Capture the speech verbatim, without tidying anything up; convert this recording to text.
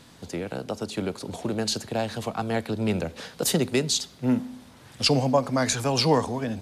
Dat het je lukt om goede mensen te krijgen voor aanmerkelijk minder. Dat vind ik winst. Hmm. Sommige banken maken zich wel zorgen, hoor, in